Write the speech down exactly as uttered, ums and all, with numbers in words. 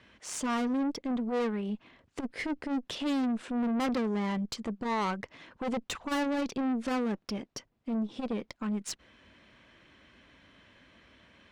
Silent and weary, the cuckoo came from the meadowland to the bog, where the twilight enveloped it and hid it on its